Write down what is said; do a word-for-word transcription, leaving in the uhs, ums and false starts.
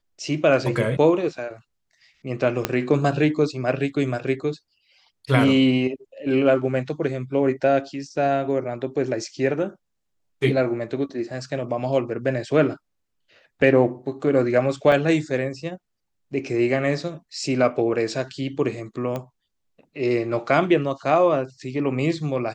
Sí, para Ok, seguir pobre, o sea, mientras los ricos más ricos y más ricos y más ricos. claro, Y el argumento, por ejemplo, ahorita aquí está gobernando pues la izquierda y el sí, argumento que utilizan es que nos vamos a volver Venezuela. Pero, pero digamos, ¿cuál es la diferencia de que digan eso si la pobreza aquí, por ejemplo, eh, no cambia, no acaba, sigue lo mismo, la